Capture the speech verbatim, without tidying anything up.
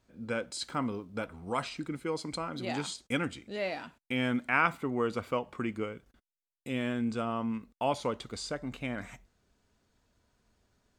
that's kind of that rush you can feel sometimes. It yeah. was just energy. Yeah, yeah. And afterwards, I felt pretty good. And um, also, I took a second can